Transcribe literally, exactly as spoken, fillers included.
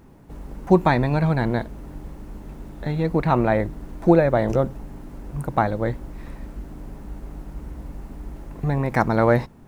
พูดไปแม่งก็เท่านั้นน่ะไอ้เหี้ยกูทำอะไรพูดอะไรไปมันก็ก็ไปแล้วเว้ยแม่งไม่กลับมาแล้วเว้ย